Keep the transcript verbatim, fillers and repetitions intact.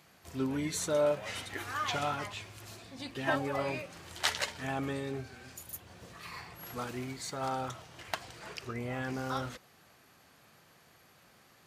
Louisa, Chach, Daniel, Amin, Larissa, Brianna.